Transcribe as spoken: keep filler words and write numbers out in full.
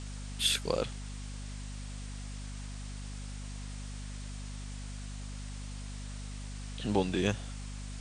Squad. Bom dia.